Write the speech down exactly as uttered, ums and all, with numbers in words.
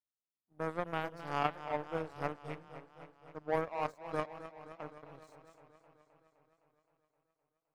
Does a man's heart always help him? The boy asked the alchemist.